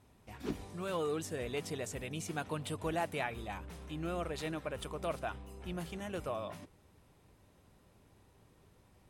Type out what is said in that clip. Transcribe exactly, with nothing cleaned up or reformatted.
Nuevo dulce de leche La Serenísima con chocolate águila. Y nuevo relleno para chocotorta. Imagínalo todo.